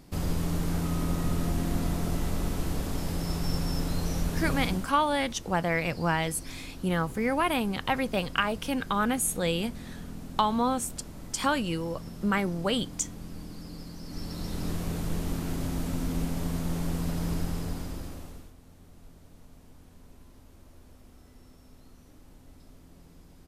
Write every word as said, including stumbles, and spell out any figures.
Recruitment in college, whether it was, you know, for your wedding, everything, I can honestly almost tell you my weight.